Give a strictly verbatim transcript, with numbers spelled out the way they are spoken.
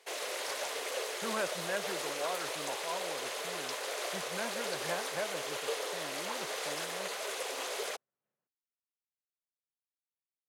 Who hath measured the waters in the hollow of his hand? He's measured the he- heavens with a span. You know what a span is?